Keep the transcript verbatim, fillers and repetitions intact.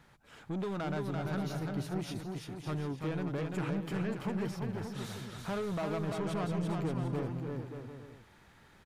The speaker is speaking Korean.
운동은 안 하지만 삼시세끼 소식, 저녁 후에는 맥주 한 캔을 포기했습니다. 하루를 마감해 소소한 행복이었는데